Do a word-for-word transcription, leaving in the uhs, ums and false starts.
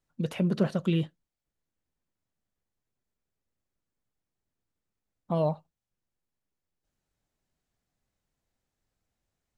بتحب تروح تاكل ايه؟ اه.